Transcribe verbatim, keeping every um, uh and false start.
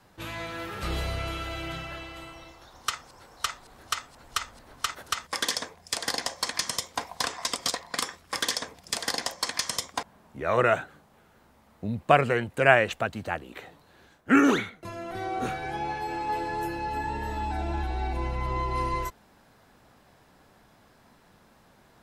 Y ahora, un par de entraes para Titanic.